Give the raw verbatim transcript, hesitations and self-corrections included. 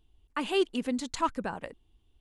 I hate even to talk about it.